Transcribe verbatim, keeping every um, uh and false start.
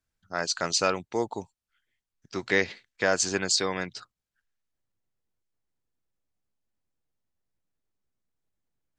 a descansar un poco. ¿Tú qué? ¿Qué haces en este momento?